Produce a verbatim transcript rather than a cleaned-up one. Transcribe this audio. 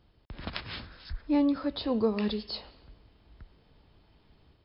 я не хочу говорить